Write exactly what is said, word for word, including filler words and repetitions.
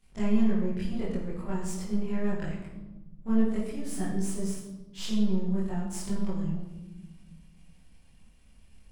Diana repeated the request in Arabic, one of the few sentences she knew without stumbling.